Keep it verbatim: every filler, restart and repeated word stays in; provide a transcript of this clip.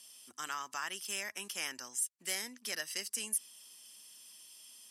on all body care and candles. Then get a fifteen